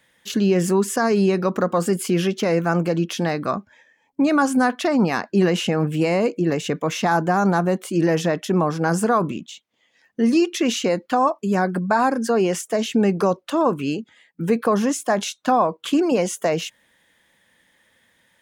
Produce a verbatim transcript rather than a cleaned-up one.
myśli Jezusa i Jego propozycji życia ewangelicznego. Nie ma znaczenia, ile się wie, ile się posiada, nawet ile rzeczy można zrobić. Liczy się to, jak bardzo jesteśmy gotowi wykorzystać to, kim jesteśmy,